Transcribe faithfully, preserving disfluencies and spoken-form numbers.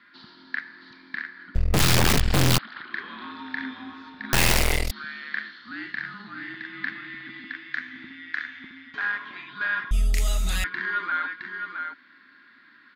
I can't love you.